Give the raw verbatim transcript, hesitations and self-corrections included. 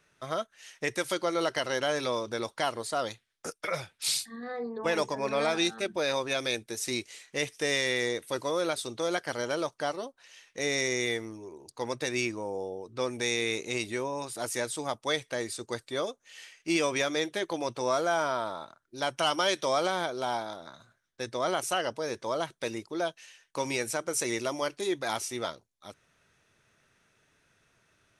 Ajá. Este fue cuando la carrera de, los de los carros, ¿sabes? Ah, no, Bueno, esa como no no la la... viste, pues obviamente, sí. Este fue con el asunto de la carrera de los carros, eh, ¿cómo te digo? Donde ellos hacían sus apuestas y su cuestión. Y obviamente, como toda la, la trama de toda la, la, de toda la saga, pues de todas las películas, comienza a perseguir la muerte y así van.